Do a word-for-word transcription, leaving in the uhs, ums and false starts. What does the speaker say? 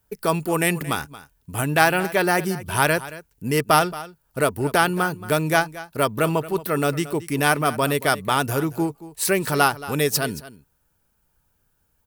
कम्पोनेन्टमा भण्डारणका लागि भारत, नेपाल र भुटानमा गङ्गा र ब्रह्मपुत्र नदीको किनारमा बनेका बाँधहरूको शृङ्खला हुनेछन्।